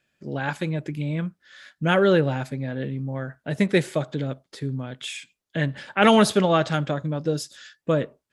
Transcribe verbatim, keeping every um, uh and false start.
laughing at the game. I'm not really laughing at it anymore. I think they fucked it up too much. And I don't want to spend a lot of time talking about this, but